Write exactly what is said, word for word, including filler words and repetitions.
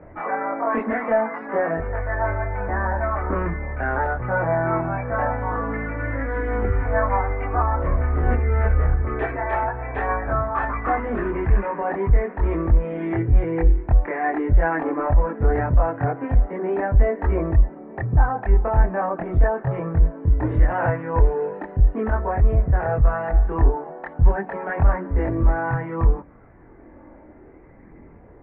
Nobody testing me. Can you change my photo? Ya paka pisi me I'm testing. I'll be bad now, be shouting. Shayo, ni makwani sabato. Voice in my mind, tell my yo.